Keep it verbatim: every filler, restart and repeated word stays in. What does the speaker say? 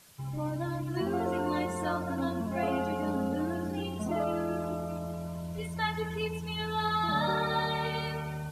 More than losing myself, and I'm afraid you're gonna lose me too. This magic keeps me alive.